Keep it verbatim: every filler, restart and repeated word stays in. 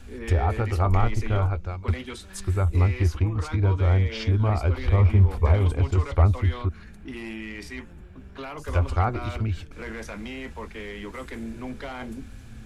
Theaterdramatiker hat damals gesagt, manche Friedenslieder seien schlimmer als Pershing zwei und S S zwanzig. Da frage ich mich,